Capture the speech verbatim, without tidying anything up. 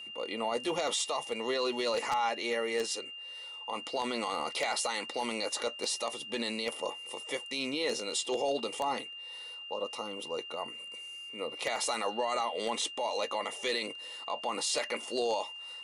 But, you know, I do have stuff in really, really hard areas and on plumbing, on uh, cast iron plumbing that's got this stuff that's been in there for, for fifteen years and it's still holding fine. A lot of times, like, um, you know, the cast iron will rot out in one spot, like on a fitting up on the second floor